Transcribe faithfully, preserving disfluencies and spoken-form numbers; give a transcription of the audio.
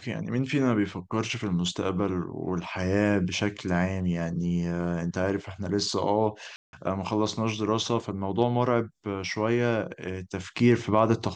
يعني مين فينا ما بيفكرش في المستقبل والحياة بشكل عام؟ يعني آه، انت عارف احنا لسه اه آه، ما خلصناش دراسة، فالموضوع مرعب آه، شوية. آه، التفكير في بعد التخرج